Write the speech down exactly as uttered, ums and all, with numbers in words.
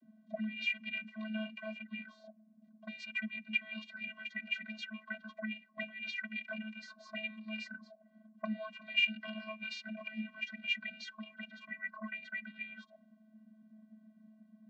When we distributed for non-profit use, please attribute materials to the University of Michigan School of Dentistry when we distribute under this same license. For more information on how this and other University of Michigan School of Dentistry recordings may be used,